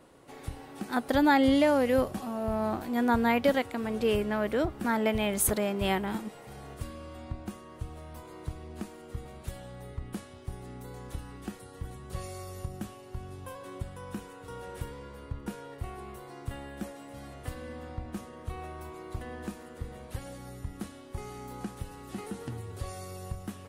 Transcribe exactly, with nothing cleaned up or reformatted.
അത്ര നല്ല ഒരു ഞാൻ നന്നായിട്ട് റെക്കമെൻഡ് ചെയ്യുന്ന ഒരു നല്ല നഴ്സറി തന്നെയാണ്.